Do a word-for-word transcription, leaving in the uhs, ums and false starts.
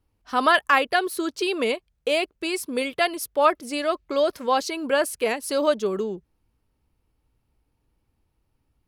हमर आइटम सूचीमे एक पीस Milton Spotzero cloth washing brush केँ सेहो जोड़ू।